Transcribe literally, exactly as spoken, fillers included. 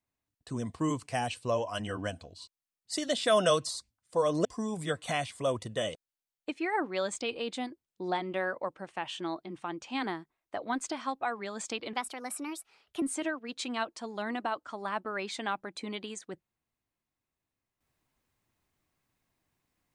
to improve cash flow on your rentals. See the show notes for a improve your cash flow today. If you're a real estate agent, lender, or professional in Fontana that wants to help our real estate investor listeners, consider reaching out to learn about collaboration opportunities with